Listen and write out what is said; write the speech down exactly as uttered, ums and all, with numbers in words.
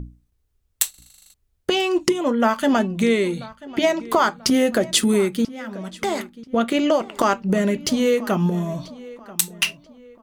ping tin loke mage pien kot tie ka chwe ki yamo matek wa ki lot kot bene tie ka mo